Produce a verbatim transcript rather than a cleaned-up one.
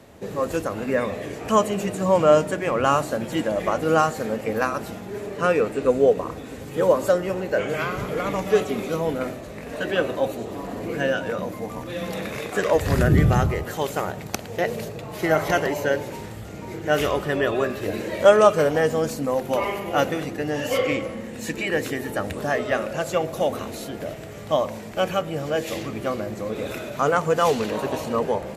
哦，就长这个样了。套进去之后呢，这边有拉绳，记得把这个拉绳呢给拉紧，它有这个握把，你往上用力的拉，拉到最紧之后呢，这边有个 off， 看一下有 off 哈，这个 off 呢，你把它给靠上来，哎，听到咔的一声，那就 OK 没有问题了。那 Rock 的那双 Snowboard 啊，对不起，跟那是 Ski。Ski 的鞋子长不太一样，它是用扣卡式的，哦，那它平常在走会比较难走一点。好，那回到我们的这个 Snowboard，